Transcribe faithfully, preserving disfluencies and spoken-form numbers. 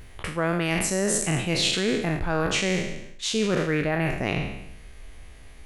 romances and history and poetry. She would read anything.